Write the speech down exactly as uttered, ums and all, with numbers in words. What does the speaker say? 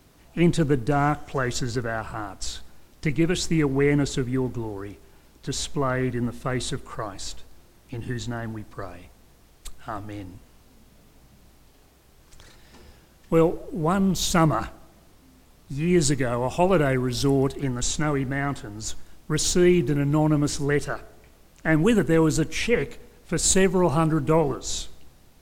into the dark places of our hearts, to give us the awareness of your glory, displayed in the face of Christ, in whose name we pray. Amen. Well, one summer, years ago, a holiday resort in the Snowy Mountains received an anonymous letter, and with it there was a cheque for several hundred dollars.